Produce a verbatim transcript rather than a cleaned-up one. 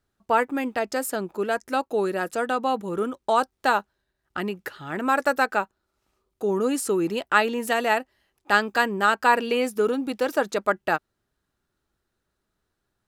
अपार्टमेंटाच्या संकुलांतलो कोयराचो डबो भरून ओतता आनी घाण मारता ताका. कोणूय सोयरीं आयलीं जाल्यार तांकां नाकार लेंस धरून भितर सरचें पडटा.